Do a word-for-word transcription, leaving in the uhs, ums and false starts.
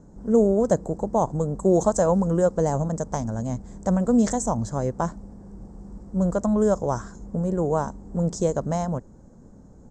รู้แต่กูก็บอกมึงกูเข้าใจว่ามึงเลือกไปแล้วเพราะมันจะแต่งแล้วไงแต่มันก็มีแค่สองช้อยปะมึงก็ต้องเลือกว่ะกูไม่รู้อ่ะมึงเคลียร์กับแม่หมด